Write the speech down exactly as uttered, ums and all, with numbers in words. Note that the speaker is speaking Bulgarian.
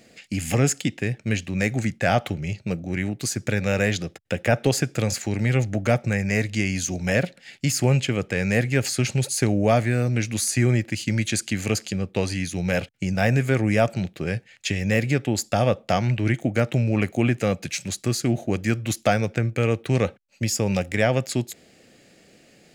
И връзките между неговите атоми на горивото се пренареждат. Така то се трансформира в богат на енергия изомер и слънчевата енергия всъщност се улавя между силните химически връзки на този изомер. И най-невероятното е, че енергията остава там, дори когато молекулите на течността се охладят до стайна температура. В смисъл, нагряват се от